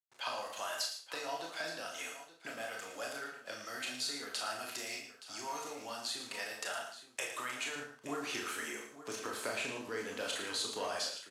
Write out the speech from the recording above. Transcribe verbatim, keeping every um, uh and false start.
Power plants, they all depend on you. No matter the weather, emergency, or time of day, you're the ones who get it done. At Grainger, we're here for you with professional-grade industrial supplies.